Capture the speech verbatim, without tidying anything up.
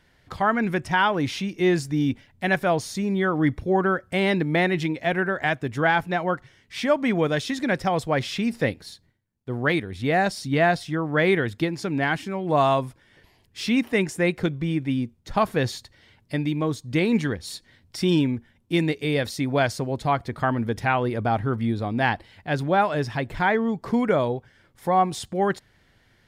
Carmen Vitale, she is the N F L senior reporter and managing editor at the Draft Network. She'll be with us. She's going to tell us why she thinks the Raiders, yes, yes, your Raiders, getting some national love. She thinks they could be the toughest and the most dangerous team in the A F C West. So we'll talk to Carmen Vitale about her views on that, as well as Hikaru Kudo from Sports